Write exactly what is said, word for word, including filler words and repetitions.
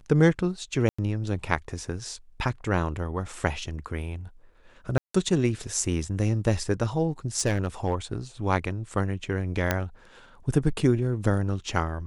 The myrtles, geraniums, and cactuses packed round her were fresh and green, and at such a leafless season they invested the whole concern of horses, wagon, furniture, and girl with a peculiar vernal charm.